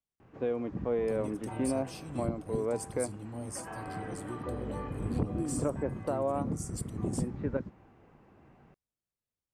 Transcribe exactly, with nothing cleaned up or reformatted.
Chcę umyć swoją dziecinę, moją polóweczkę. Trochę stała, więc się tak